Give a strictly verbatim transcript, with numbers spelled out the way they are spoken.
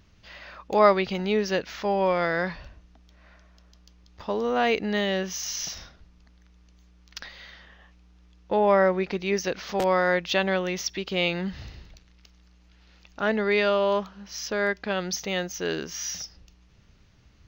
Or we can use it for politeness. Or we could use it for, generally speaking, unreal circumstances.